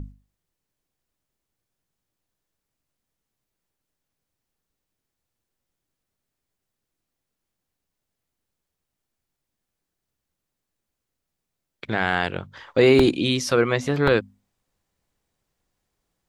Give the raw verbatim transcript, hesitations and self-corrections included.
Claro. Oye, y sobre me decías lo de